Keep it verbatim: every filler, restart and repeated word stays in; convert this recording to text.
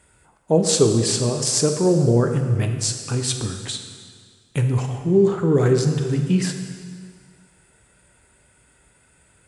Also, we saw several more immense icebergs, and the whole horizon to the east.